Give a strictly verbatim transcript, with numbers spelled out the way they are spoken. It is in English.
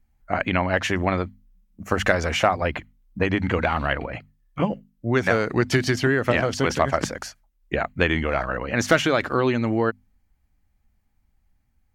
uh, you know, actually one of the first guys I shot, like they didn't go down right away. Oh, with no. uh, with two two three or five five six? Yeah, with five five six. Yeah, they didn't go down right away. And especially like early in the war,